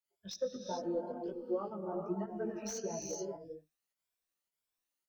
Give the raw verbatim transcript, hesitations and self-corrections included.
estatutària contractual amb l'entitat beneficiària.